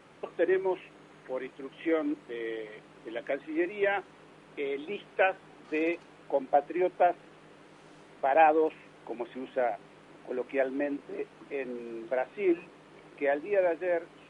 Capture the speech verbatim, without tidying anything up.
Tenemos, por instrucción de, de la Cancillería, eh, listas de compatriotas parados, como se usa coloquialmente en Brasil, que al día de ayer